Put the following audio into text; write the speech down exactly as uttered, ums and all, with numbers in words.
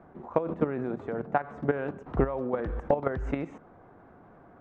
How to reduce your tax bill, grow wealth overseas.